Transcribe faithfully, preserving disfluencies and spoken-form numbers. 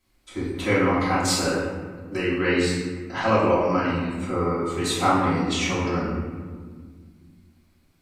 with terminal cancer. They raised a hell of a lot of money for, for his family and his children.